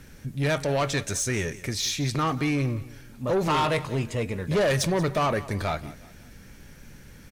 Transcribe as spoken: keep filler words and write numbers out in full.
You have to watch it to see it, because she's not being... Methodically over, taking her down. Yeah, it's more methodic than cocky.